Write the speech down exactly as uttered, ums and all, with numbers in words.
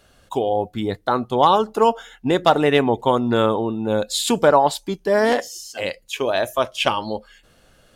copi e tanto altro. Ne parleremo con un super ospite, yes. E cioè facciamo